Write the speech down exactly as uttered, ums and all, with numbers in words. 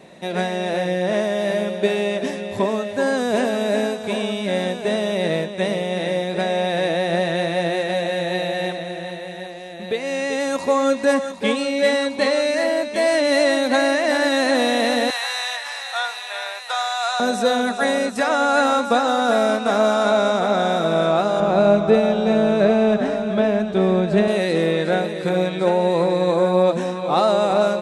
गैब खुद किए देते हैं, बेखुद किए देते हैं, अंदाज़ हिजाबना दिल में तुझे रख लो।